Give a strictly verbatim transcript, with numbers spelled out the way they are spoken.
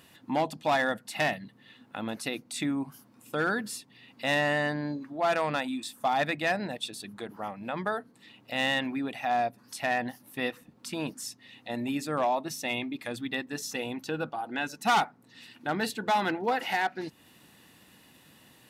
multiplier of ten. I'm going to take two thirds, and why don't I use five again? That's just a good round number. And we would have ten fifteenths. And these are all the same because we did the same to the bottom as the top. Now, Mister Bauman, what happens